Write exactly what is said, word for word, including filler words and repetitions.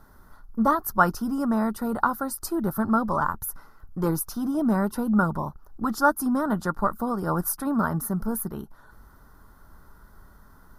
That's why T D Ameritrade offers two different mobile apps. There's T D Ameritrade Mobile, which lets you manage your portfolio with streamlined simplicity.